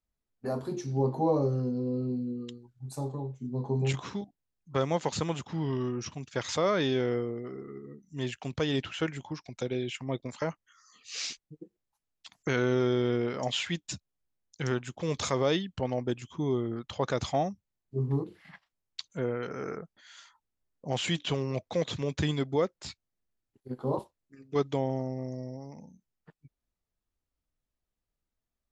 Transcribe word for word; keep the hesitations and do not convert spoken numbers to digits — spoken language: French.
Et après, tu vois quoi euh, au bout de cinq ans? Tu te vois Du comment? coup, bah moi forcément du coup euh, je compte faire ça et euh, mais je compte pas y aller tout seul du coup je compte aller sûrement avec mon frère. Euh, ensuite euh, du coup on travaille pendant bah, du coup euh, trois quatre ans. Mhm. Euh, Ensuite on compte monter une boîte, D'accord. une boîte dans